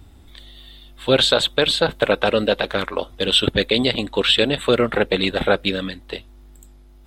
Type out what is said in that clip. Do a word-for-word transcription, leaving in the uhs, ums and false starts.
Fuerzas persas trataron de atacarlo, pero sus pequeñas incursiones fueron repelidas rápidamente.